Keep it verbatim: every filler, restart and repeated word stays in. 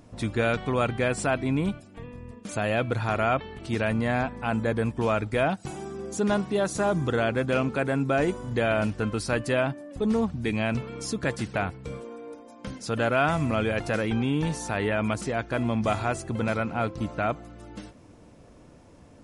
juga keluarga saat ini, saya berharap kiranya Anda dan keluarga senantiasa berada dalam keadaan baik dan tentu saja penuh dengan sukacita. Saudara, melalui acara ini saya masih akan membahas kebenaran Alkitab.